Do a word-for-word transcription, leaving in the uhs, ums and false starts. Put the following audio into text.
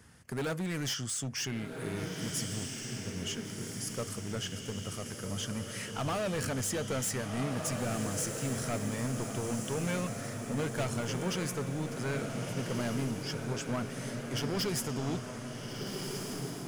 כדי להביא לאיזשהו סוג של יציבות במשק, עסקת חבילה שנחתמת אחת לכמה שנים. אמר עליך נשיא התעשיינים, נציג המעסיקים, אחד מהם, דוקטור רון תומר, אומר ככה, יושב ראש ההסתדרות, זה לפני כמה ימים, שבוע, שבועיים, יושב ראש ההסתדרות